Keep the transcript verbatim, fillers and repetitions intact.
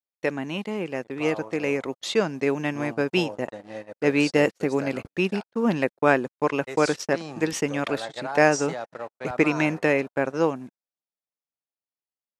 esta manera, Él advierte la irrupción de una nueva vida, la vida según el Espíritu, en la cual, por la fuerza del Señor resucitado, experimenta el perdón.